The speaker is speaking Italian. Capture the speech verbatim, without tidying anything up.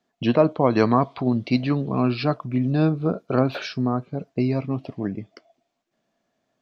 Giù dal podio ma a punti giungono Jacques Villeneuve, Ralf Schumacher e Jarno Trulli.